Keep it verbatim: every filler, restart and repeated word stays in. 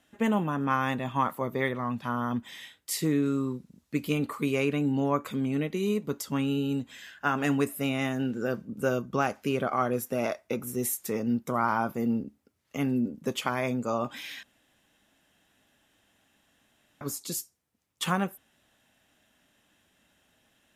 It's been on my mind and heart for a very long time to begin creating more community between um, and within the, the Black theater artists that exist and thrive in, in the Triangle. I was just trying to